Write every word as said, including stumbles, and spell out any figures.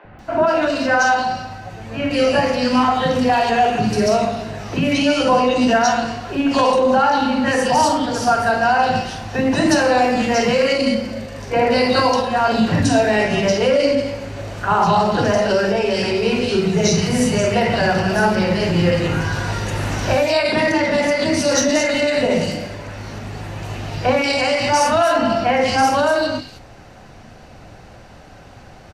boyunca bir yılda yirmi altı milyar lira tutuyor. Bir yıl boyunca ilkokuldan lise son sınıfa kadar bütün öğrencilerin, devlette okuyan bütün öğrencilerin kahvaltı ve öğle yemeği ücretsiz devlet tarafından verilebilirdi. E Y T meselesi çözülebilirdi. E, esnafın, esnafın